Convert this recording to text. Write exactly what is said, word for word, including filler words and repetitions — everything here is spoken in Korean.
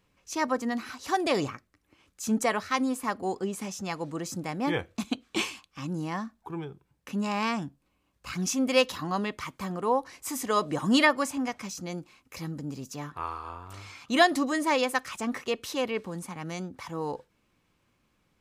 시아버지는 현대의학. 진짜로 한의사고 의사시냐고 물으신다면 예. 아니요. 그러면 그냥 당신들의 경험을 바탕으로 스스로 명의라고 생각하시는 그런 분들이죠. 아. 이런 두 분 사이에서 가장 크게 피해를 본 사람은 바로